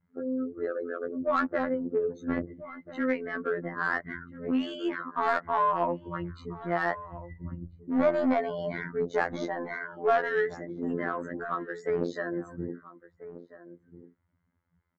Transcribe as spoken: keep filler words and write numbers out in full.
when you really, really want that engagement, to remember that we are all going to get many, many rejection letters and emails and conversations.